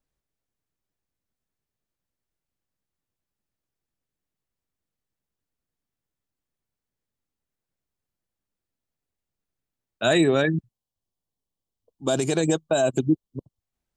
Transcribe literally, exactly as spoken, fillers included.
ايوه ايوه. بعد كده جاب في الجول.